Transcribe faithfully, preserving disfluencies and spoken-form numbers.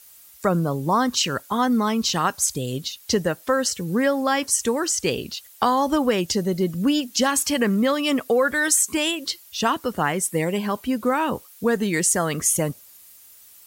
From the launch your online shop stage to the first real-life store stage, all the way to the did we just hit a million orders stage, Shopify's there to help you grow. Whether you're selling cent-